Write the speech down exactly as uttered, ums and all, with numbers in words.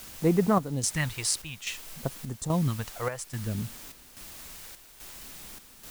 They did not understand his speech, but the tone of it arrested them.